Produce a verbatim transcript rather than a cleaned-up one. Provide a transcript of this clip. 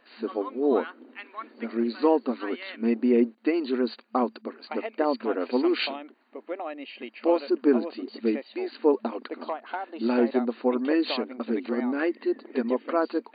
civil war. The result of which may be a dangerous outburst of counter-revolution. The possibility of a peaceful outcome lies in the formation of a united democratic